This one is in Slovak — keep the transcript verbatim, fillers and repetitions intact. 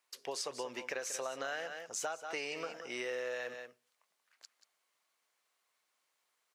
spôsobom vykreslené. Za tým je